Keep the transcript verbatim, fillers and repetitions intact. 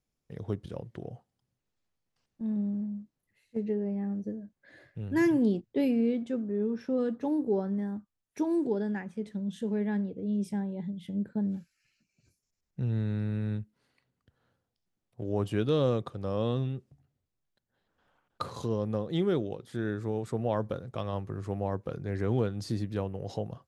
也会比较多。嗯，是这个样子的。嗯，那你对于就比如说中国呢，中国的哪些城市会让你的印象也很深刻呢？嗯，我觉得可能可能，因为我是说说墨尔本，刚刚不是说墨尔本那人文气息比较浓厚嘛，